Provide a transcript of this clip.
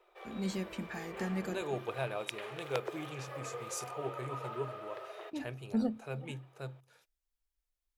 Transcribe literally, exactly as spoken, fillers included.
那些品牌的那个那个我不太了解，那个不一定是必需品，洗头我可以用很多很多产品啊，它的密它